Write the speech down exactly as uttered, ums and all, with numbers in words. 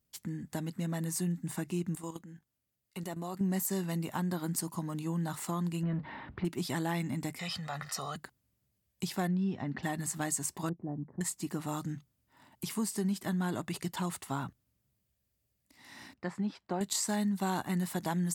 damit mir meine Sünden vergeben wurden. In der Morgenmesse, wenn die anderen zur Kommunion nach vorn gingen, blieb ich allein in der Kirchenbank zurück. Ich war nie ein kleines weißes Bräutlein Christi geworden. Ich wusste nicht einmal, ob ich getauft war. Das Nicht-Deutschsein war eine Verdammnis